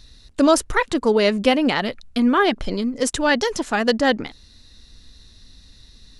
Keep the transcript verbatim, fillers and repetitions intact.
The most practical way of getting at it, in my opinion, is to identify the dead man.